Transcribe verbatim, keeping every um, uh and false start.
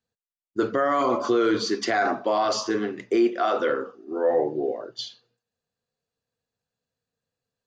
The borough includes the town of Boston and eight other rural wards.